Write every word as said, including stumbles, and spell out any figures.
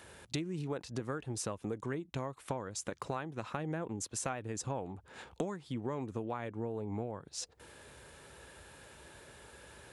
Daily he went to divert himself in the great dark forest that climbed the high mountains beside his home, or he roamed the wide rolling moors.